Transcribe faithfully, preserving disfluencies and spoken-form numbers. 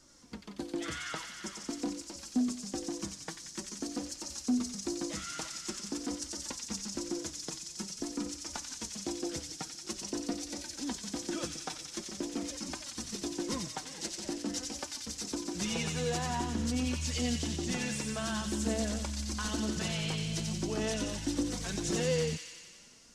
To introduce myself, I'm a man, well, and take